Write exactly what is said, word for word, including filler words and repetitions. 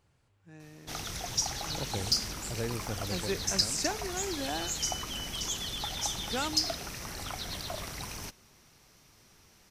אוקיי, אז היינו לפני חמש שנים. אז שם נראה לי זה היה גם...